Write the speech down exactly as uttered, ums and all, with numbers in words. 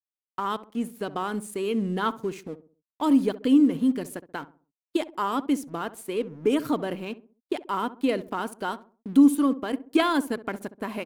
آپ کی زبان سے ناخوش ہوں اور یقین نہیں کر سکتا کہ آپ اس بات سے بے خبر ہیں کہ آپ کے الفاظ کا دوسروں پر کیا اثر پڑ سکتا ہے۔